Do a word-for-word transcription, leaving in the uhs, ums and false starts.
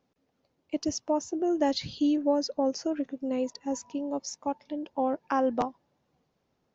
It is possible that he was also recognised as King of Scotland or Alba.